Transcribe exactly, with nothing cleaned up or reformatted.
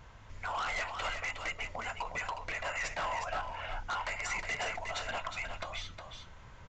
No hay actualmente ninguna copia completa de esta obra, aunque existen algunos fragmentos.